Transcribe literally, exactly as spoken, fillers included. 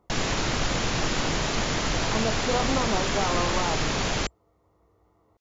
Она все равно нажала, ладно.